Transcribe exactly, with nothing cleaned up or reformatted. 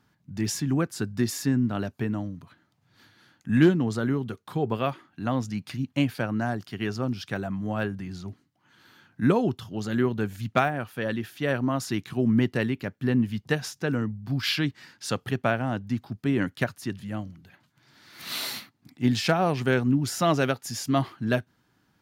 Des silhouettes se dessinent dans la pénombre. L'une, aux allures de cobra, lance des cris infernales qui résonnent jusqu'à la moelle des os. L'autre, aux allures de vipère, fait aller fièrement ses crocs métalliques à pleine vitesse, tel un boucher se préparant à découper un quartier de viande. Il charge vers nous sans avertissement, la